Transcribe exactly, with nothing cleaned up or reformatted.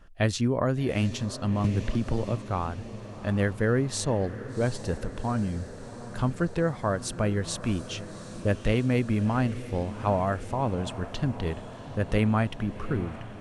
as you are the ancients among the people of God, and their very soul resteth upon you. Comfort their hearts by your speech, that they may be mindful how our fathers were tempted, that they might be proved.